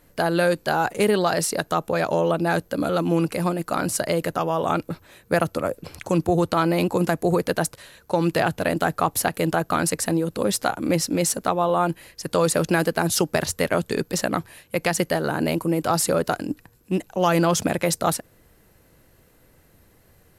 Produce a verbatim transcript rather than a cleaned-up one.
yrittää löytää erilaisia tapoja olla näyttämöllä mun kehoni kanssa, eikä tavallaan verrattuna, kun puhutaan niin kuin, tai puhuitte tästä komteatterin tai kapsäkin tai kansiksen jutuista, miss, missä tavallaan se toiseus näytetään superstereotyyppisenä ja käsitellään niin kuin niitä asioita lainausmerkeistä taas